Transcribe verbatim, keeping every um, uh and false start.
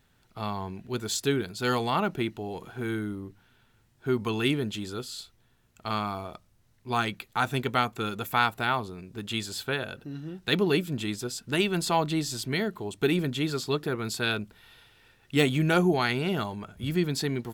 um, with the students. There are a lot of people who who believe in Jesus. Uh, like I think about the, the five thousand that Jesus fed. Mm-hmm. They believed in Jesus. They even saw Jesus' miracles. But even Jesus looked at them and said, yeah, you know who I am. You've even seen me